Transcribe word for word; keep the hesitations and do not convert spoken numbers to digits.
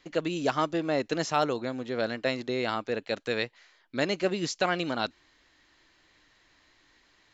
کبھی یہاں پہ میں اتنے سال ہو گئے مجھے ویلنٹائنس ڈے یہاں پہ کرتے ہوئے، میں نے کبھی اس طرح نہیں مناتا